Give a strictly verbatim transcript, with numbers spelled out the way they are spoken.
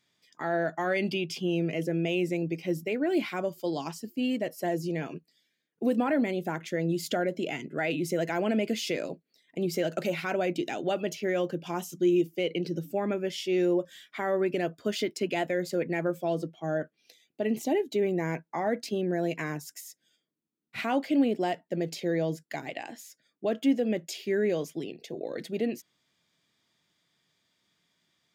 Our R and D team is amazing because they really have a philosophy that says, you know, with modern manufacturing, you start at the end, right? You say like, I want to make a shoe. And you say like, okay, how do I do that? What material could possibly fit into the form of a shoe? How are we going to push it together so it never falls apart? But instead of doing that, our team really asks, how can we let the materials guide us? What do the materials lean towards? We didn't